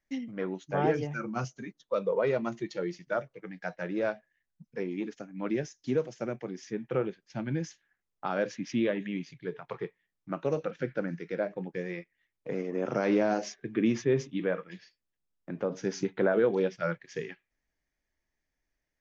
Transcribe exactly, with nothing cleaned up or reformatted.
Me gustaría Vaya. visitar Maastricht cuando vaya a Maastricht a visitar, porque me encantaría revivir estas memorias. Quiero pasarla por el centro de los exámenes a ver si sigue ahí mi bicicleta, porque me acuerdo perfectamente que era como que de, eh, de rayas grises y verdes. Entonces, si es que la veo, voy a saber qué es ella.